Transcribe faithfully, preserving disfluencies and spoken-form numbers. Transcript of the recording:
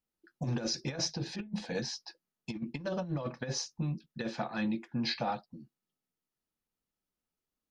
Um das erste Filmfest im inneren Nordwesten der Vereinigten Staaten.